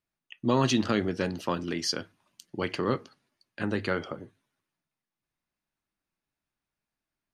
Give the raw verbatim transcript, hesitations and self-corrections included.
Marge and Homer then find Lisa, wake her up, and they go home.